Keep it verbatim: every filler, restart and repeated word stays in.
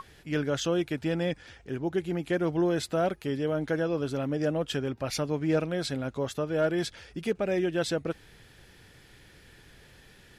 y el gasoil que tiene el buque quimiquero Blue Star, que lleva encallado desde la medianoche del pasado viernes en la costa de Ares y que para ello ya se ha pre-